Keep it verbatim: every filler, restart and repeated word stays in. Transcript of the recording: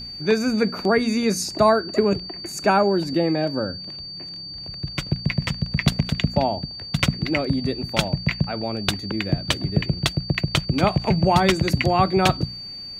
This is the craziest start to a Skywars game ever. Fall. No, you didn't fall. I wanted you to do that, but you didn't. No, why is this block not...